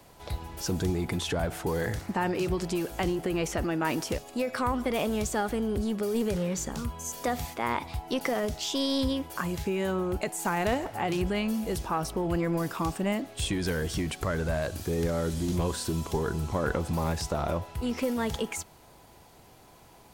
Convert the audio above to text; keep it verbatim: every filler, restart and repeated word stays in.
Something that you can strive for. That I'm able to do anything I set my mind to. You're confident in yourself and you believe in yourself. Stuff that you could achieve. I feel excited. Anything is possible when you're more confident. Shoes are a huge part of that. They are the most important part of my style. You can like express